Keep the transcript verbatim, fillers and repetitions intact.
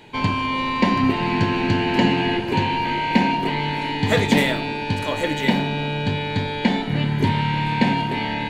Heavy Jam. It's called Heavy Jam.